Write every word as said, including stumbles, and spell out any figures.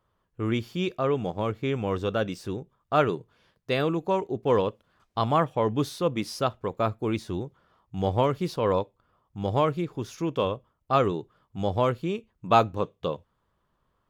ঋষি আৰু মহৰ্ষিৰ মৰ্য্যদা দিছোঁ আৰু তেওঁলোকৰ ওপৰত আমাৰ সৰ্বোচ্চ বিশ্বাস প্ৰকাশ কৰিছোঁ মহৰ্ষি চৰক, মহৰ্ষি সুশ্ৰুত আৰু মহৰ্ষি বাগভট্ট